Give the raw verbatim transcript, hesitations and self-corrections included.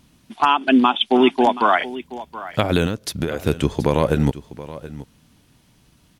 أعلنت بعثة خبراء